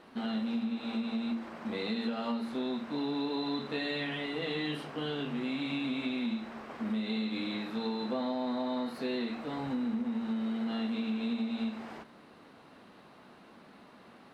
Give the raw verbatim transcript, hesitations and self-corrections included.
नहीं मेरा सुकूत इश्क भी मेरी ज़ुबान से कम नहीं।